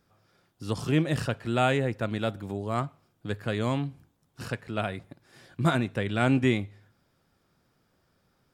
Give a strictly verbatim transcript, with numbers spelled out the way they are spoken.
זוכרים איך חקלאי הייתה מילת גבורה, וכיום חקלאי. מה, אני תאילנדי?